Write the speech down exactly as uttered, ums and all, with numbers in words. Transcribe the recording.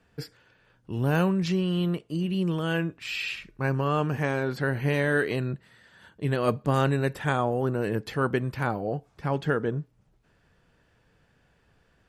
lounging, eating lunch. My mom has her hair in, you know, a bun and a towel, in a, in a turban towel, towel turban.